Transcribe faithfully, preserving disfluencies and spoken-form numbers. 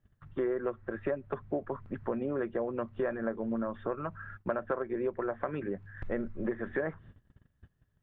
que los trescientos cupos disponibles que aún nos quedan en la comuna de Osorno van a ser requeridos por la familia. En deserciones